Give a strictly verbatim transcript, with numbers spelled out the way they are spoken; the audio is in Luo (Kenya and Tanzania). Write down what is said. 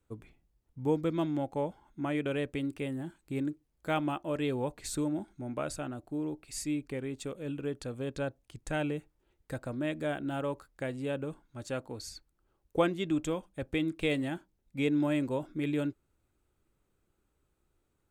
Bombe mamoko ma yudore e piny Kenya gin kama oriwo Kisumu, Mombasa, Nakuru, Kisii, Kericho, Eldoret, Taveta, Kitale, Kakamega, Narok, Kajiado, Machakos. Kwan ji duto e piny Kenya gin moingo milion